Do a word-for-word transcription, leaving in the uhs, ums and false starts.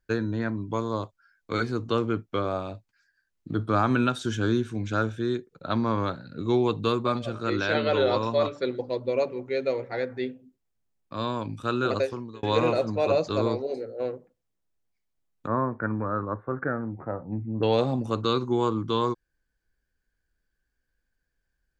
زي إن هي من بره رئيس الدار بيبقى بيبقى عامل نفسه شريف ومش عارف إيه، أما جوه الدار بقى آه، مشغل العيال بيشغل الأطفال مدوراها. في المخدرات وكده والحاجات دي. اه مخلي هو الأطفال تشغيل مدوراها في الأطفال أصلا المخدرات. عموما اه. اه كان م- الأطفال كانوا مخ- مدوراها مخدرات جوه الدار.